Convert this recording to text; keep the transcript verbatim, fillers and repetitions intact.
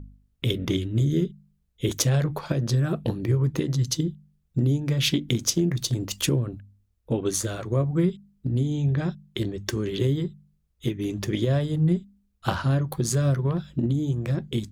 ediini ye, ekyarikuhagira omu by'obutegyeki ningashi ekintu kintu kyona, obuzaarwa bwe ninga emiturire ye, ebintu byayine, aharikuzaarwa ninga